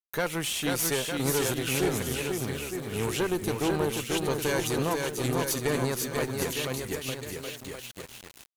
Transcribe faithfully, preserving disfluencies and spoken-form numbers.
Кажущийся неразрешимым, неужели ты думаешь, что ты одинок и у тебя нет поддержки?